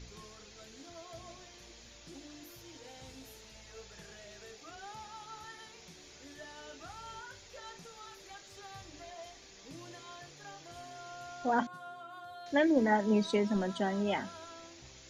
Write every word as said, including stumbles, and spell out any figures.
Torno a noi un silenzio breve, poi la bocca tua si accende un'altra volta. 哇，那你呢？你学什么专业啊？